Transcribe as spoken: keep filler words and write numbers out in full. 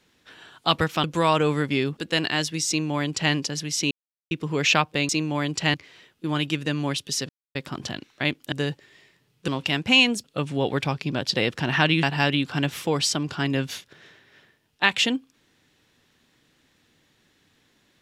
upper funnel, broad overview. But then as we see more intent, as we see people who are shopping, see more intent, we want to give them more specific content, right? The the campaigns of what we're talking about today, of kind of how do you how do you kind of force some kind of action